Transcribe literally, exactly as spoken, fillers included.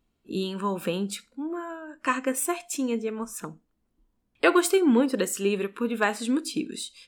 e envolvente, com uma carga certinha de emoção. Eu gostei muito desse livro por diversos motivos.